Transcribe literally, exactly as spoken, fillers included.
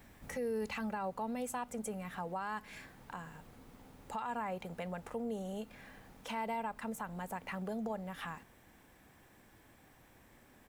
คือทางเราก็ไม่ทราบจริงๆนะคะว่าเพราะอะไรถึงเป็นวันพรุ่งนี้แค่ได้รับคำสั่งมาจากทางเบื้องบนนะคะ